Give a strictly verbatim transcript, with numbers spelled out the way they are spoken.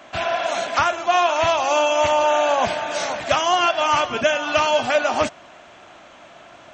أرواح يا أبا عبد الله الحسين